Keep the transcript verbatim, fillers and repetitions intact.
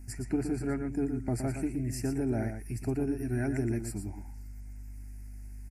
La escritura es realmente el pasaje inicial de la historia real del Éxodo.